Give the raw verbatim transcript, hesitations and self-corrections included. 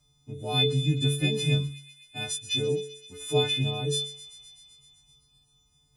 "Why did you defend him?" asked Joe, with flashing eyes.